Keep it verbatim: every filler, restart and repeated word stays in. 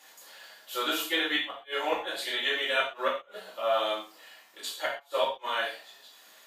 So this is going to be my new one. It's going to get me down the road. Um, it's packed up my